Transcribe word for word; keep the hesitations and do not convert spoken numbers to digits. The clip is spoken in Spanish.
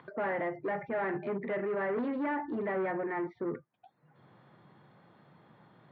cuadras, las que van entre Rivadavia y la Diagonal Sur.